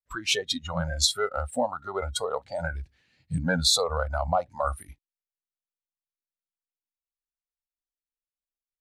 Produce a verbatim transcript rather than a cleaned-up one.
appreciate you joining us. A former gubernatorial candidate in Minnesota right now, Mike Murphy.